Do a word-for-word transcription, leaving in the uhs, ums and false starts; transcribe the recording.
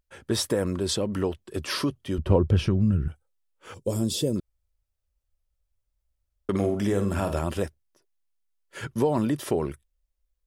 bestämdes av blott ett sjuttiotal personer, och han kände förmodligen hade han rätt. Vanligt folk